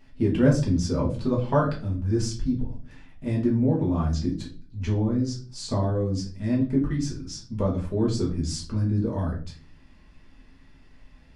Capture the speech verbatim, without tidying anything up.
He addressed himself to the heart of this people and immortalized its joys, sorrows, and caprices by the force of his splendid art.